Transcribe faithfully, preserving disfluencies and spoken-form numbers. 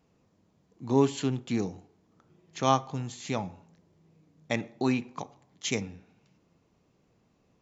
Goh Soon Tioe Chua Koon Siong and Ooi Kok Chuen